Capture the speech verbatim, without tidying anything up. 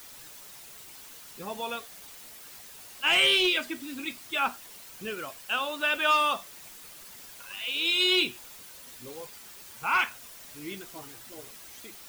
Jag har bollen. Nej, jag ska precis rycka. Nu då. Eusebio. Nej. Lås. Tack. Nu vinner fan en slag. Shit.